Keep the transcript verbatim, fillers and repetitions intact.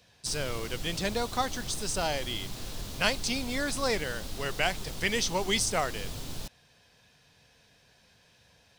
Episode of Nintendo Cartridge Society. nineteen years later, we're back to finish what we started.